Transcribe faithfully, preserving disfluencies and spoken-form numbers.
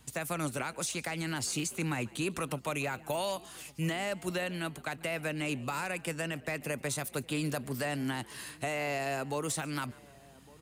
Στέφανος Δράκος είχε κάνει ένα σύστημα εκεί πρωτοποριακό, ναι, που, δεν, που κατέβαινε η μπάρα και δεν επέτρεπε σε αυτοκίνητα που δεν ε, μπορούσαν να